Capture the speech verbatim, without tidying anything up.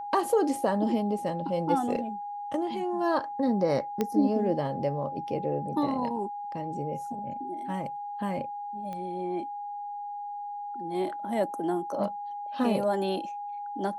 あ、そうです。あのうん。辺です。あの辺であ、あのす。辺。あの辺うん。は、なんで、別にヨルうん。ダンでも行けるみたいなうん。感じですそうでね。すね。はい。はい。えー、ね、早くなんかあ、はい。平和になっ